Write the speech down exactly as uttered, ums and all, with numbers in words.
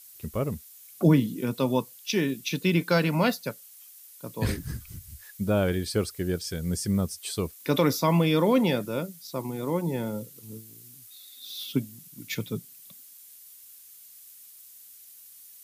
Каким паром? Ой, это вот четыре ка ремастер, который... Да, режиссерская версия на семнадцать часов. Который самая ирония, да? Самая ирония... Суть... Что-то...